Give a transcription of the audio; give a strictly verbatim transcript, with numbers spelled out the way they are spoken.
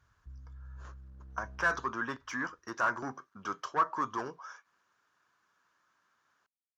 Un cadre de lecture est un groupe de trois codons